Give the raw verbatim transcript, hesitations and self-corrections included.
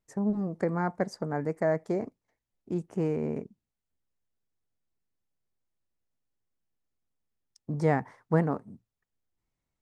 Eso es un tema personal de cada quien y que ya, bueno,